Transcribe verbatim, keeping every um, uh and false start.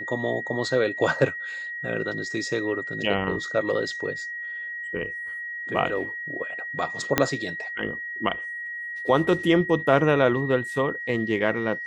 cómo, cómo se ve el cuadro. La verdad no estoy seguro, tendría que Ya, buscarlo después. sí. Vale, Pero bueno, vamos por la siguiente. venga, vale. ¿Cuánto tiempo tarda la luz del sol en llegar a la